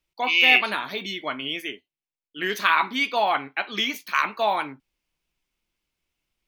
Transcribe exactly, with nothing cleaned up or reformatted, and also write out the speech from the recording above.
ก็แก้ปัญหาให้ดีกว่านี้สิหรือถามพี่ก่อน at least ถามก่อน